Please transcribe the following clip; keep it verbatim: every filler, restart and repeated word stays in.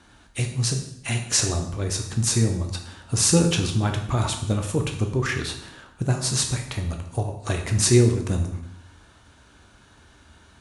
It was an excellent place of concealment, as searchers might have passed within a foot of the bushes without suspecting that aught lay concealed within them.